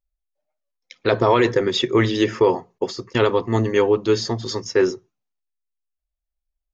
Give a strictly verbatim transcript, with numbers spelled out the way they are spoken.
La parole est à Monsieur Olivier Faure, pour soutenir l'amendement numéro deux cent soixante-seize.